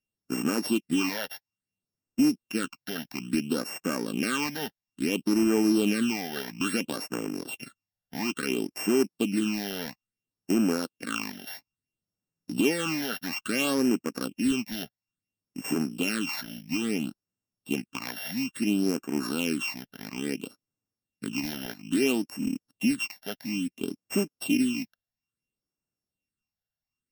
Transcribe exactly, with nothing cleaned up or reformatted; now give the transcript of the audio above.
Значит, не надо. И как только беда стала на воду, я перевел ее на новое, безопасное место. Выкроил цепь подлиннее, и мы отправились. Идем между скалами по тропинке, и чем дальше идем, тем поразительнее окружающая природа. На деревьях белки, птички какие-то, чуть-чуть.